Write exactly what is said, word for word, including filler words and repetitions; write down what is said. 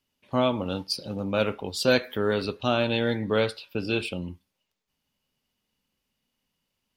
prominence in the medical sector as a pioneering breast physician.